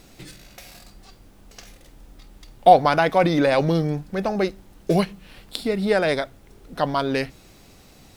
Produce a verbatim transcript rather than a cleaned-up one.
ออกมาได้ก็ดีแล้วมึงไม่ต้องไปโอ๊ยเครียดเหี้ยอะไรกับกับมันเลย